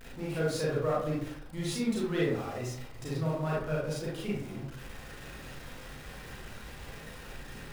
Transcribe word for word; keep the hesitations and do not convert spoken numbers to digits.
Nikos said abruptly, "You seem to realize it is not my purpose to kill you."